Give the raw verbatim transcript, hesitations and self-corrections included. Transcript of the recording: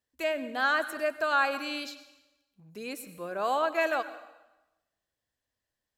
तें नाच रे तो आयरीश. दीस बरो गेलो.